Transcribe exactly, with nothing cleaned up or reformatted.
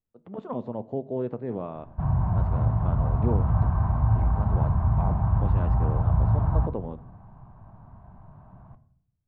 もちろんその高校で例えば、なんですか、あの、寮にとっていう感じはああるかもしれないですけど、なんかそんなことも